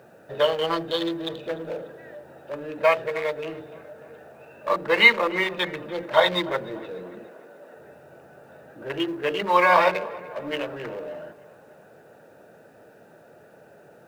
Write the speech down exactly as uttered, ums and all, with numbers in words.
ऐसा होना चाहिए देश के अंदर, तब विकास करेगा देश। और गरीब अमीर के बीच में खाई नहीं पड़नी चाहिए। गरीब गरीब हो रहा है, अमीर अमीर हो रहा है।